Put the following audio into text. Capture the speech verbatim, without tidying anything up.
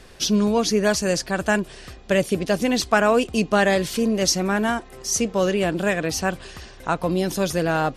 Nubosidad, se descartan precipitaciones para hoy y para el fin de semana. Sí podrían regresar a comienzos de la